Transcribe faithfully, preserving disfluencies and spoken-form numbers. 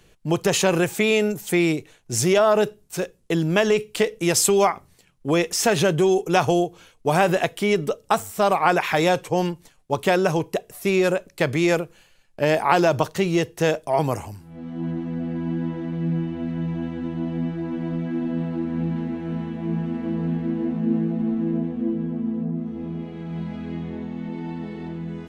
متشرفين في زيارة الملك يسوع وسجدوا له، وهذا أكيد أثر على حياتهم وكان له تأثير كبير على بقية عمرهم.